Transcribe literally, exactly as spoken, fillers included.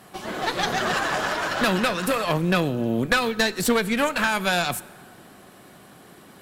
No, no, oh, no, no. So if you don't have a... a